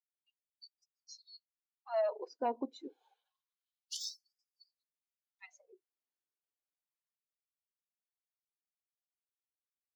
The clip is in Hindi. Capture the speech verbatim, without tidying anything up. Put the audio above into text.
अ, उसका कुछ वैसे ही।